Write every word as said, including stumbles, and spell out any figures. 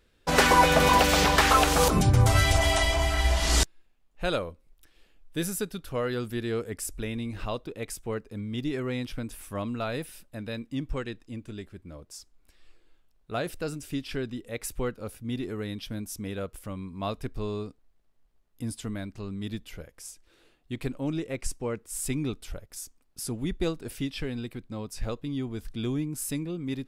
Hello, this is a tutorial video explaining how to export a MIDI arrangement from Live and then import it into Liquid Notes. Live doesn't feature the export of MIDI arrangements made up from multiple instrumental MIDI tracks. You can only export single tracks. So we built a feature in Liquid Notes helping you with gluing single MIDI